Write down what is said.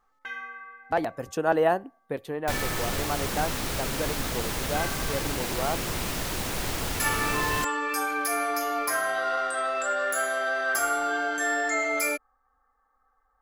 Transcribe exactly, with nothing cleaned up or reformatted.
Baina pertsonalean, pertsonen arteko harremanetan, naturarekiko loturak, herri moduan...